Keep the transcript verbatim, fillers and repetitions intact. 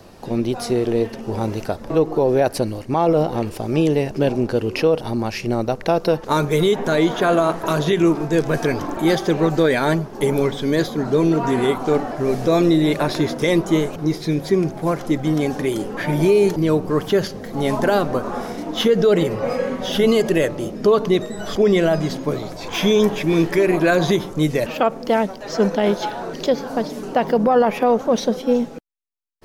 Condițiile cu handicap. Eu cu o viață normală, am familie, merg în cărucior, am mașină adaptată. Am venit aici la azilul de bătrâni. Este vreo doi ani. Îi mulțumesc lui domnul director, lui domnii asistente. Ne simțim foarte bine între ei. Și ei ne ocrocesc, ne întreabă ce dorim, ce ne trebuie. Tot ne pune la dispoziție. Cinci mâncări la zi ne dă. Șapte ani sunt aici. Ce să facem? Dacă boala așa a fost să fie.